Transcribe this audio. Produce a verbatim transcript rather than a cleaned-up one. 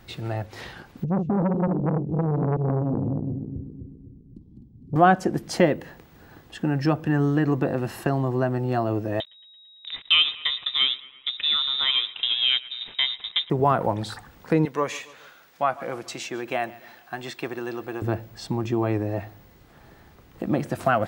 Right at the tip, I'm just going to drop in a little bit of a film of lemon yellow there. The white ones. Clean your brush, wipe it over tissue again, and just give it a little bit of a smudge away there. It makes the flower